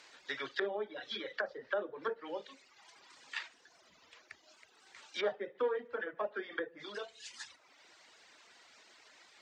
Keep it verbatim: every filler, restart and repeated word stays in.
de que usted hoy allí está sentado con nuestro voto y aceptó esto en el pacto de investidura